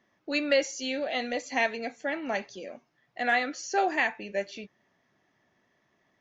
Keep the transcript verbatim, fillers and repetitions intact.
We miss you and miss having a friend like you, and I am so happy that you